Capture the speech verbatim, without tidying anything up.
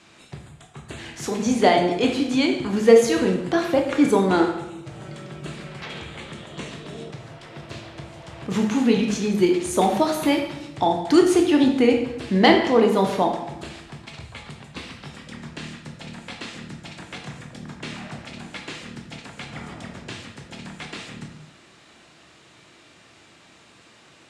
Son design étudié vous assure une parfaite prise en main. Vous pouvez l'utiliser sans forcer, en toute sécurité, même pour les enfants.